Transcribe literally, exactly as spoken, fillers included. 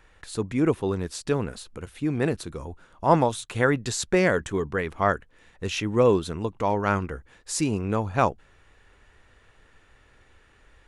so beautiful in its stillness, but a few minutes ago almost carried despair to her brave heart as she rose and looked all round her, seeing no help.